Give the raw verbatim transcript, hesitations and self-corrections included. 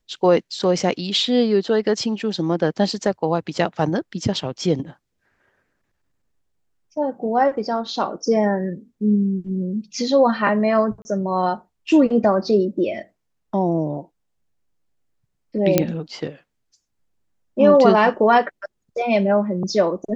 过说一下仪式，有做一个庆祝什么的，但是在国外比较，反而比较少见的。在国外比较少见，嗯，其实我还没有怎么注意到这一点。哦，对，了解。因为我我觉得来国外可能时间也没有很久，对，